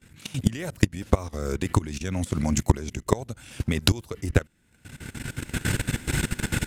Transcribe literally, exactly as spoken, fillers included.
Il est attribué par euh, des collégiens, non seulement du collège de Cordes, mais d'autres établissements.